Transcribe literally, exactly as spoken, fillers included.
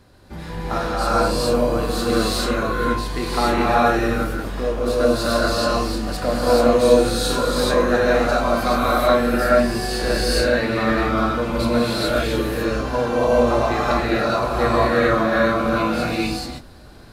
As always, speak highly of ourselves, as God knows, so the days of my family and friends, saying, my mum was most special, all of you happy, happy, happy, happy,